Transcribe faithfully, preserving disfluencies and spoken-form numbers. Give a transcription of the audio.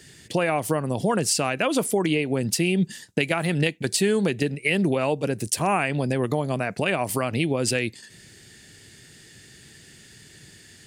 playoff run on the Hornets side. That was a forty-eight win team. They got him Nick Batum. It didn't end well, but at the time when they were going on that playoff run, he was a